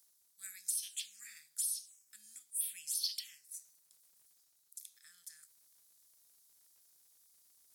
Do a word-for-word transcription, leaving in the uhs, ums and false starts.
wearing such rags and not freeze to death? Aldo.